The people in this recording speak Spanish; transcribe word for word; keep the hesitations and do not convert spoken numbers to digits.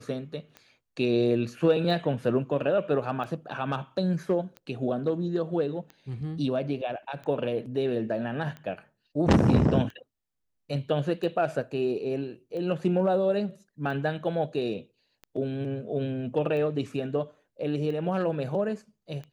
adolescente que él sueña con ser un corredor, pero jamás, se- jamás pensó que jugando videojuegos Ujú. iba a llegar a correr de verdad en la NASCAR. Uf. Entonces, entonces, ¿qué pasa? Que él, en los simuladores mandan como que un, un correo diciendo, elegiremos a los mejores